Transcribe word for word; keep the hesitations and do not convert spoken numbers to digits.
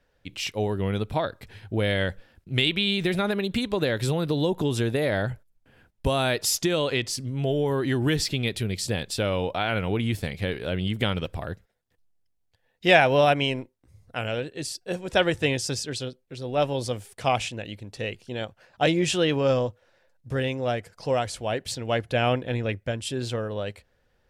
beach or going to the park, where maybe there's not that many people there because only the locals are there, but still it's more, you're risking it to an extent. So I don't know. What do you think? I mean, you've gone to the park. Yeah. Well, I mean, I don't know. It's with everything. It's just, there's a, there's a levels of caution that you can take. You know, I usually will bring like Clorox wipes and wipe down any like benches or like